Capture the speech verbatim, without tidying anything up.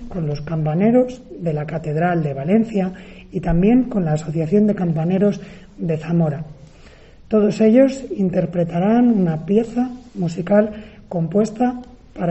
con los campaneros de la Catedral de Valencia y también con la Asociación de Campaneros de Zamora. Todos ellos interpretarán una pieza musical compuesta